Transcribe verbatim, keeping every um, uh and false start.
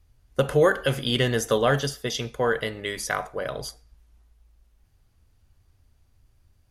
The Port of Eden is the largest fishing port in New South Wales.